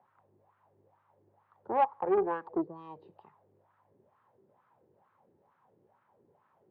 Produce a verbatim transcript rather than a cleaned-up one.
как прыгают кузнечики.